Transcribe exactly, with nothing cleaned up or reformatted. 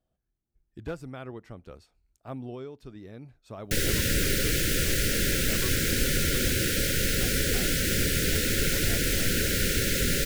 It doesn't matter what Trump does. I'm loyal to the end, so I will never be never be what happened last night.